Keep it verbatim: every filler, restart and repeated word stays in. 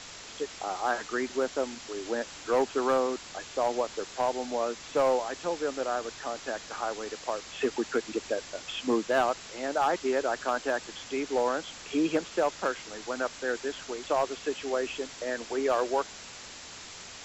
I agreed with them. We went, drove the road. I saw what their problem was. So I told them that I would contact the highway department, see if we couldn't get that uh, smoothed out. And I did. I contacted Steve Lawrence. He himself personally went up there this week, saw the situation, and we are working